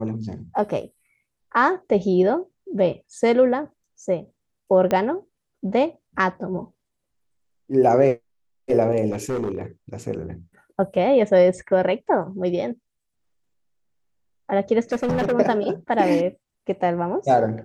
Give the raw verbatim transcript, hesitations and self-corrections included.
¿Cuál escucharon? Ok. A, tejido. B, célula. C, órgano. D, átomo. La B, la B, la célula. La célula. Ok, eso es correcto. Muy bien. Ahora, ¿quieres tú hacerme una pregunta a mí para ver qué tal vamos? Claro.